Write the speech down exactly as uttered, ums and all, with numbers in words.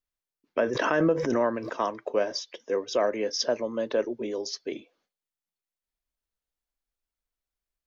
By the time of the Norman Conquest there was already a settlement at Wheelsby.